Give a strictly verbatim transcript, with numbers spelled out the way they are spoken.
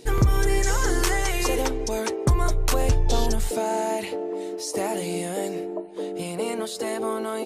The morning all late. Say the word, on my way, bonafide stallion. Ain't no stable, no.